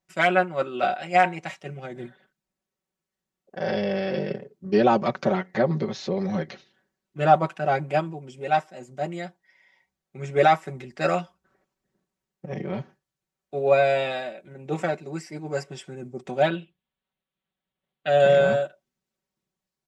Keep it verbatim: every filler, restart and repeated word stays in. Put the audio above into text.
فعلًا والّا يعني تحت المهاجم؟ آآ بيلعب أكتر على الجنب بس هو مهاجم. بيلعب أكتر على الجنب ومش بيلعب في أسبانيا ومش بيلعب في إنجلترا أيوه. ومن دُفعة لويس فيجو بس مش من البرتغال. أيوه. آآ